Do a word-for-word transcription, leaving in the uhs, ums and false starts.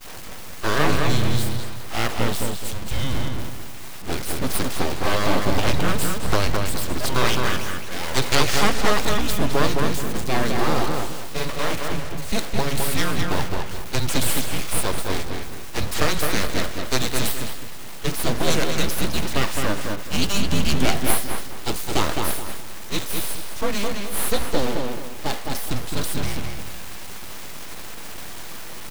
Pretty simple, but the simplicity.